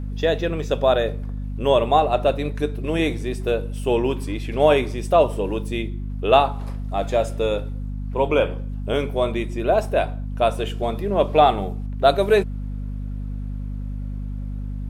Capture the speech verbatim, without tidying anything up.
Ceea ce nu mi se pare normal atâta timp cât nu există soluții și nu existau soluții la această problemă. În condițiile astea, ca să-și continuă planul, dacă vreți,